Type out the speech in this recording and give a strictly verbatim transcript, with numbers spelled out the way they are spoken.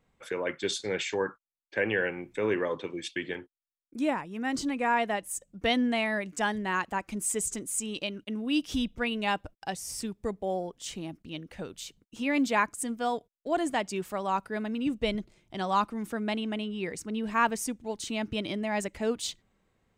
I feel like, just in a short tenure in Philly, relatively speaking. Yeah, you mentioned a guy that's been there, done that, that consistency, and, and we keep bringing up a Super Bowl champion coach. Here in Jacksonville, what does that do for a locker room? I mean, you've been in a locker room for many, many years. When you have a Super Bowl champion in there as a coach,